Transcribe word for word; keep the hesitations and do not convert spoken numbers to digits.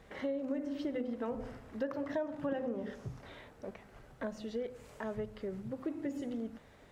Créer, modifier le vivant, doit-on craindre pour l'avenir? Donc, un sujet avec beaucoup de possibilités.